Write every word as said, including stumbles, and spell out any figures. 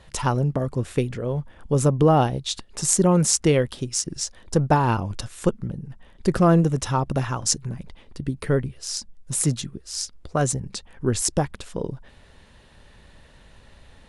Talon Barkilphedro was obliged to sit on staircases, to bow to footmen, to climb to the top of the house at night, to be courteous, assiduous, pleasant, respectful.